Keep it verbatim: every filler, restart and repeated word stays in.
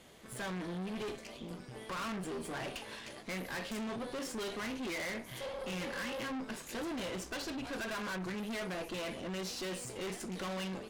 some muted bronzes, like, and I came up with this look right here, and I am feeling it, especially because I got my green hair back in, and it's just, it's going